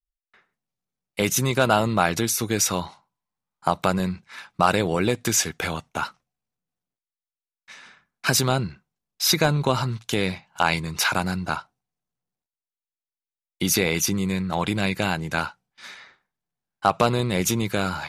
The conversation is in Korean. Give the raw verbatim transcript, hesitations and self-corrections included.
애진이가 낳은 말들 속에서 아빠는 말의 원래 뜻을 배웠다. 하지만 시간과 함께 아이는 자라난다. 이제 애진이는 어린아이가 아니다. 아빠는 애진이가